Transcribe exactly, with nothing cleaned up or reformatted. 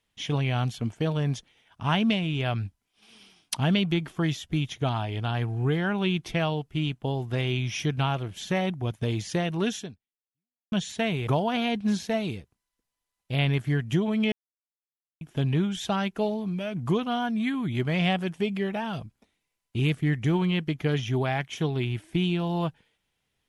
Actually, on some fill-ins. I'm a um, I'm a big free speech guy, and I rarely tell people they should not have said what they said. Listen, I'm going to say it. Go ahead and say it. And if you're doing it the news cycle, good on you. You may have it figured out. If you're doing it because you actually feel